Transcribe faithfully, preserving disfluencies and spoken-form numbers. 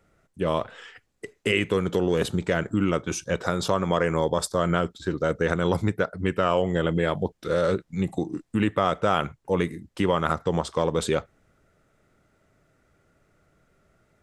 Ja ei toi nyt ollut edes mikään yllätys, että hän San Marinoa vastaan näytti siltä, että ei hänellä ole mitään, mitään ongelmia, mutta äh, niin kuin ylipäätään oli kiva nähdä Thomas Calvesia.